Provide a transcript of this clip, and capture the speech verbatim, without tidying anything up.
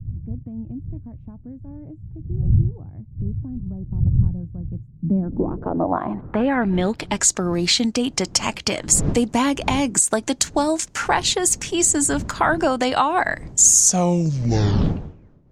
Good thing Instacart shoppers are as picky as you are. They find ripe avocados like it's their guac on the line. They are milk expiration date detectives. They bag eggs like the twelve precious pieces of cargo they are. So low.